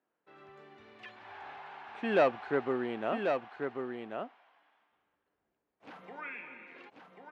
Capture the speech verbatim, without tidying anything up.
Club Crib Arena. Club Crib Arena.